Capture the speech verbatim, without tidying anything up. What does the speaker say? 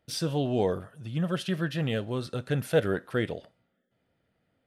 Civil War, the University of Virginia was a Confederate cradle.